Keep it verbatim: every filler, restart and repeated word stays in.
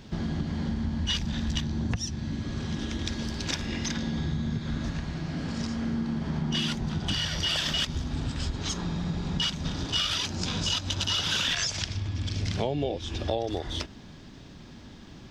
Almost, almost.